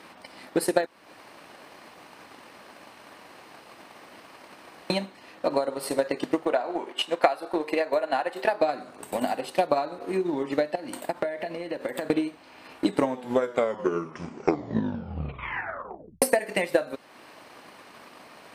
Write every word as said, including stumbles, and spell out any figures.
Você vai... Agora você vai ter que procurar o Word. No caso eu coloquei agora na área de trabalho. Eu vou na área de trabalho e o Word vai estar ali. Aperta nele, aperta abrir e pronto, vai estar aberto. Espero que tenha ajudado você.